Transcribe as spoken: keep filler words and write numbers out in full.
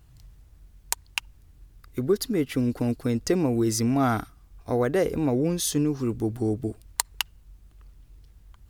Ebotumi etwu nkonkonte ma woedzi mu a ɔwɔ dɛ ema wo nsu no hur boboobo.